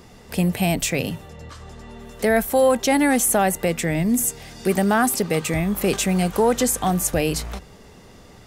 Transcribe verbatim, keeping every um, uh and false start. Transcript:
walk-in pantry. There are four generous-sized bedrooms with a master bedroom featuring a gorgeous ensuite